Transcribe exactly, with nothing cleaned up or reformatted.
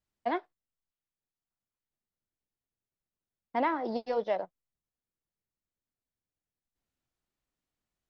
है ना। है ना, ये हो जाएगा।